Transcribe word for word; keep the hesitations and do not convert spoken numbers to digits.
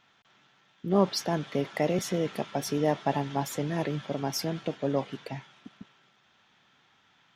No obstante, carece de capacidad para almacenar información topológica.